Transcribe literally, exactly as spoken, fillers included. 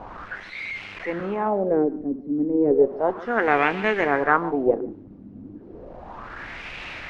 Tenia una altra xemeneia de totxo a la banda de la Gran Via.